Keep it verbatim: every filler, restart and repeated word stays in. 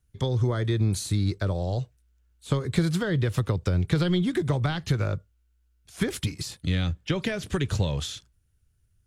people who I didn't see at all. So, because it's very difficult then. Because, I mean, you could go back to the fifties. Yeah. Joe Cat's pretty close.